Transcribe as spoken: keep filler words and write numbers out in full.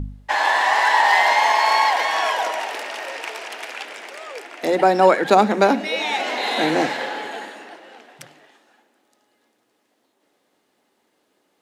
Anybody know what you're talking about? Amen. Amen.